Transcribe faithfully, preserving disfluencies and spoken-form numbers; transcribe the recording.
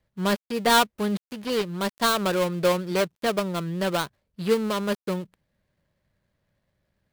ꯃꯁꯤꯗ ꯄꯨꯟꯁꯤꯒꯤ ꯃꯁꯥ ꯃꯔꯣꯝꯗꯣꯝ ꯂꯦꯞꯆꯕ ꯉꯝꯅꯕ ꯌꯨꯝ ꯑꯃꯁꯨꯡ